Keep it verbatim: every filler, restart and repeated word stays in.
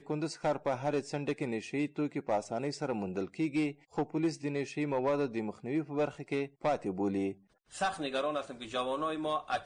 کندز ښار په هرې څنډه کې نشه یي توکي په اسانۍ سره موندل کیږي، خو پولیس د نشه یي موادو د مخنیوي په برخه کې پاتې بولي. سخت نگران هستم که جوانای ما